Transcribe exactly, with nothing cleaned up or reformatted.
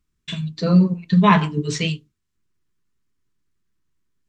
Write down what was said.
Acho muito, muito válido você ir.